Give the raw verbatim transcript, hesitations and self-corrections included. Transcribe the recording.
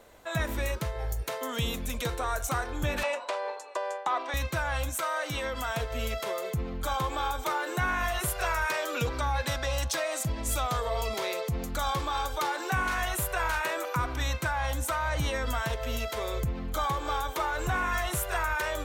Left it, rethink your thoughts, admit it. Happy times are here, my people. Come have a nice time. Look all the beaches surround we. Come have a nice time. Happy times are here, my people. Come have a nice time.